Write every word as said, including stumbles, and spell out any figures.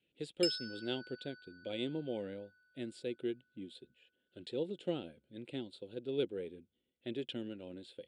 His person was now protected by immemorial and sacred usage, until the tribe and council had deliberated and determined on his fate.